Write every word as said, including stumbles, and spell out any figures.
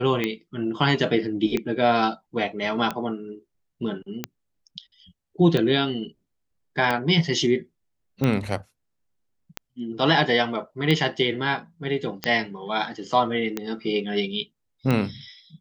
โลกนี้มันค่อนข้างจะไปทางดีฟแล้วก็แหวกแนวมากเพราะมันเหมือนพูดแต่เรื่องการไม่อยากใช้ชีวิตอืมครับอืมตอนแรกอาจจะยังแบบไม่ได้ชัดเจนมากไม่ได้โจ่งแจ้งบอกว่าอาจจะซ่อนไว้ในเนื้อเพลงอะไรอย่างนี้อืม